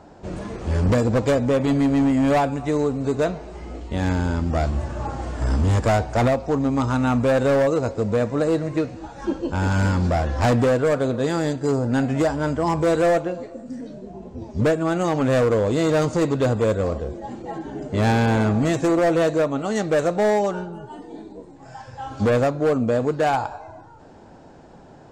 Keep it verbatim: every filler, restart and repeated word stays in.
Ya, pakai baby miwat macam tu kan. Ya, ban. Ya, kalaupun memang hana bero ke ke ber pula ini macam. Ah, ban. Hai bero ada katanya yang ke nan tujak nan tengah bero ada. Ber mana amun euro. Yang langsung bedah bero ada. Ya, mi suruh liaga mana yang ber sabun. Ber sabun, ber budak.